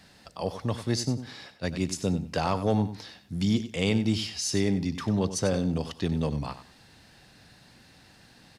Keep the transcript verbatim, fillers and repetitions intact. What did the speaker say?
auch noch wissen. Da geht es dann darum, wie ähnlich sehen die Tumorzellen noch dem Normal.